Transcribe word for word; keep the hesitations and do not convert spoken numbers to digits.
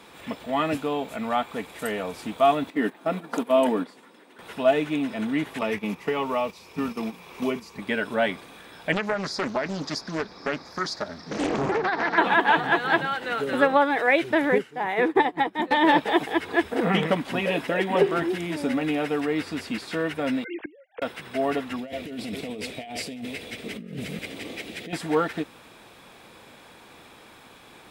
Mukwonago and Rock Lake trails. He volunteered hundreds of hours flagging and reflagging trail routes through the woods to get it right. I never understood, why didn't you just do it right the first time? no, no, no. Because it wasn't right the first time. He completed thirty-one Birkies and many other races. He served on the board of directors until his passing. His work